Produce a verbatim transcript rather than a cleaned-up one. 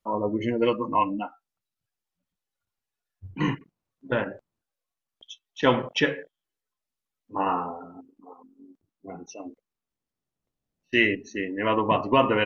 o la cucina della tua nonna. Bene, c'è un... c'è... Ma... ma- ma- santo. Sì, sì, ne vado pazzo. Guarda,